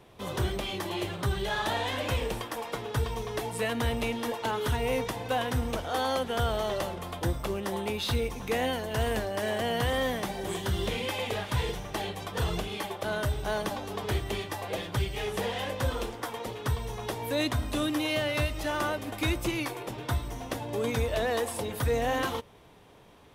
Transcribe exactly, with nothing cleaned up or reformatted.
زمن الأحبة انقضى وكل شيء جاي، واللي يحب الضمير آه آه بتبقى دي جزاته. في الدنيا يتعب كتير ويقاسي فيها